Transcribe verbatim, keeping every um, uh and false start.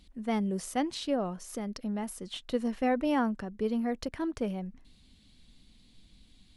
Then Lucentio sent a message to the fair Bianca bidding her to come to him.